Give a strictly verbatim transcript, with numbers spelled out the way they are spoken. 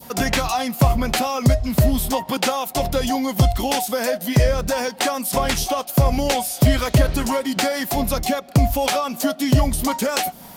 Digga, einfach mental, mit dem Fuß noch Bedarf. Doch der Junge wird groß, wer hält wie er, der hält ganz Weinstadt famos. Viererkette ready Dave, unser Captain voran, führt die Jungs mit Herz.